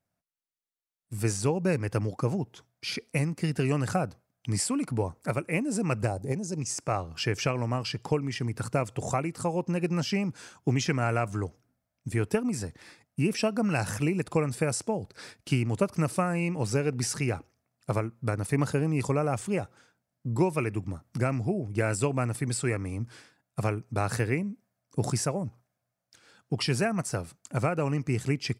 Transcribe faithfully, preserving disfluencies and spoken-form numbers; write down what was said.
וזו באמת המורכבות, שאין קריטריון אחד. ניסו לקבוע, אבל אין איזה מדד, אין איזה מספר, שאפשר לומר שכל מי שמתחתיו תוכל להתחרות נגד נשים, ומי שמעליו לא. ויותר מזה, אי אפשר גם להכליל את כל ענפי הספורט, כי מוטת כנפיים עוזרת בשחייה, אבל בענפים אחרים היא יכולה להפריע. גובה לדוגמה, גם הוא יעזור בענפים מסוימים, אבל באחרים הוא חיסרון. וכשזה המצב, הוועד האולימפי החליט